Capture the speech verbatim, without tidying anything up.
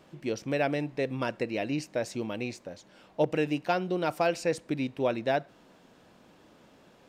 principios meramente materialistas y humanistas, o predicando una falsa espiritualidad